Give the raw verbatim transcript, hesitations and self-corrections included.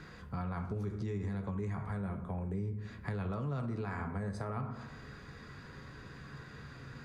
à, làm công việc gì, hay là còn đi học, hay là còn đi hay là lớn lên đi làm, hay là sau đó.